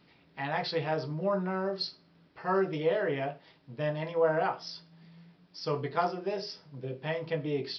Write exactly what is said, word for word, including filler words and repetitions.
and actually has more nerves per the area than anywhere else. So because of this, the pain can be extreme.